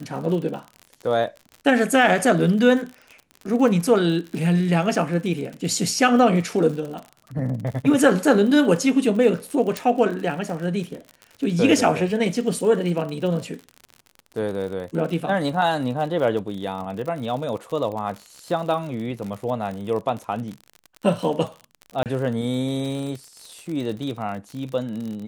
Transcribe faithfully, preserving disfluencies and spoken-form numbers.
很长的路，对吧？对。但是在在伦敦，如果你坐两两个小时的地铁，就相当于出伦敦了。因为在在伦敦，我几乎就没有坐过超过两个小时的地铁，就一个小时之内，几乎所有的地方你都能去。对对对，主要地方。但是你看，你看这边就不一样了，这边你要没有车的话，相当于怎么说呢？你就是半残疾。好吧。啊，就是你去的地方基本